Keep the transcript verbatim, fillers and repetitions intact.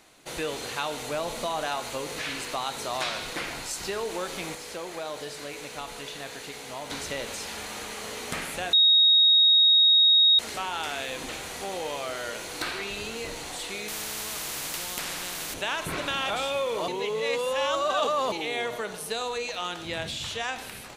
built, how well thought out both of these bots are. Still working so well this late in the competition after taking all these hits. Seven, five, four, three, two, one. That's the match. Oh. In the, oh. Hello. Air from Zoe on Yashef.